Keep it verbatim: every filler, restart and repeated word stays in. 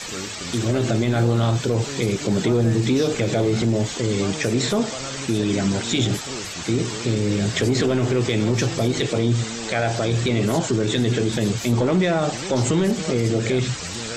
Y bueno, también algunos otros, eh, como te digo, embutidos, que acá le decimos eh, chorizo y la morcilla, ¿sí? Eh, chorizo, bueno, creo que en muchos países, por ahí cada país tiene, ¿no?, su versión de chorizo. En, en Colombia consumen eh, lo que es